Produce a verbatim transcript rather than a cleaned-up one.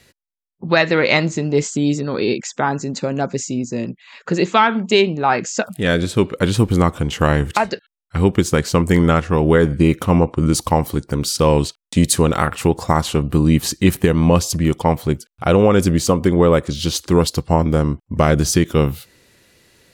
whether it ends in this season or it expands into another season. Because if I'm Din, like, so- yeah, I just hope I just hope it's not contrived. I, d- I hope it's like something natural where they come up with this conflict themselves due to an actual clash of beliefs. If there must be a conflict, I don't want it to be something where like it's just thrust upon them by the sake of